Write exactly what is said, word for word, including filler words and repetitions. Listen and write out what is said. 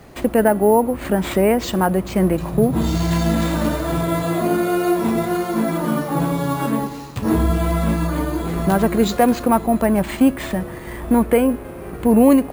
Um pedagogo francês chamado Etienne Decroux. Nós acreditamos que uma companhia fixa não tem por único